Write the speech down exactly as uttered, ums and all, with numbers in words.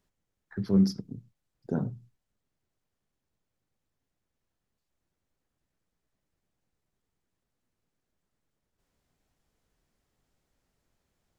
que pour une seconde. Putain.